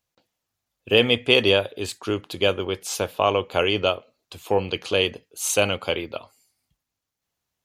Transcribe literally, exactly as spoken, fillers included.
Remipedia is grouped together with Cephalocarida to form the clade Xenocarida.